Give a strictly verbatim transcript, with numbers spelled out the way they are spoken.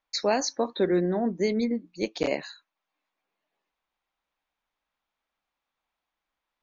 Françoise porte le nom d'Émile Biecker.